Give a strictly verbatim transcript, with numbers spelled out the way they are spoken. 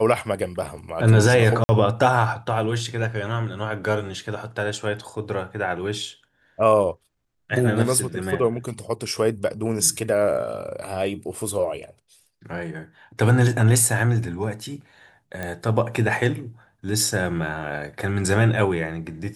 او لحمه جنبها مع انا الرز زيك احط. اه بقطعها احطها على الوش كده كنوع من انواع الجرنش كده، احط عليها شويه خضره كده على الوش. اه. احنا نفس بمناسبه الدماغ. الخضره ممكن تحط شويه بقدونس كده، هيبقوا فظاع يعني. ايوه أيوة. طب انا انا لسه عامل دلوقتي آه، طبق كده حلو. لسه ما كان من زمان قوي يعني، جدتي